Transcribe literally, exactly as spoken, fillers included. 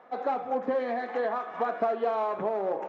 कब उठे हैं कि हक बतयाब हो।